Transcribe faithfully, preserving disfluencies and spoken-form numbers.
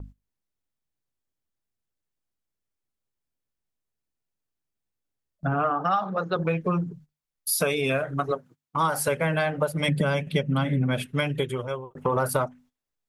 हाँ हाँ, मतलब बिल्कुल सही है। मतलब हाँ, सेकंड हैंड बस में क्या है कि अपना इन्वेस्टमेंट जो है वो थोड़ा सा